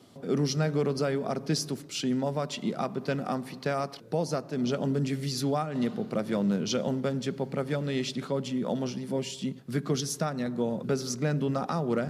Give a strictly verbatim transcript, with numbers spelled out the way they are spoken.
różnego rodzaju artystów przyjmować i aby ten amfiteatr, poza tym, że on będzie wizualnie poprawiony, że on będzie poprawiony, jeśli chodzi o możliwości wykorzystania go bez względu na aurę,